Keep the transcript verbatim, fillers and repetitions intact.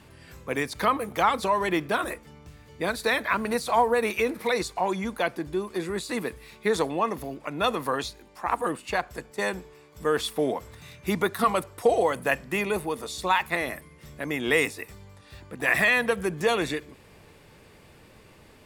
But it's coming. God's already done it. You understand? I mean, it's already in place. All you got to do is receive it. Here's a wonderful, another verse, Proverbs chapter ten, verse four. He becometh poor that dealeth with a slack hand. I mean, lazy. But the hand of the diligent